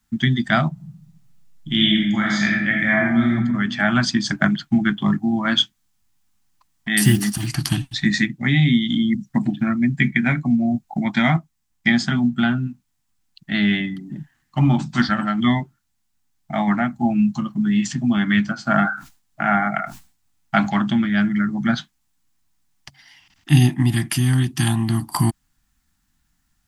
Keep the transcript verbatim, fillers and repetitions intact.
punto indicado y pues eh, ya queda uno en aprovecharlas y sacarles como que todo el jugo a eso. Sí, Eh, total, total. sí, sí. Oye, y, y profesionalmente, ¿qué tal? ¿Cómo, cómo te va? ¿Tienes algún plan? Eh, como, pues hablando ahora con, con lo que me dijiste, como de metas a, a, a corto, mediano y largo plazo. Eh, mira que ahorita ando con